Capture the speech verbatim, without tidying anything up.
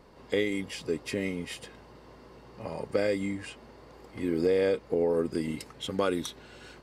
age, they changed uh, values. Either that or the somebody's